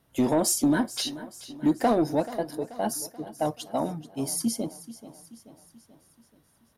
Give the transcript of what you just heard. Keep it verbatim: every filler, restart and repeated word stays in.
Durant six matchs, Lucas envoie quatre passes pour touchdown et six interceptions.